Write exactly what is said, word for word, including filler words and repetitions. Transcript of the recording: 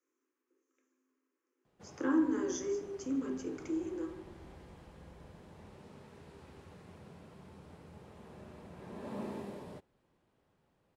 Странная жизнь Тимоти Грина.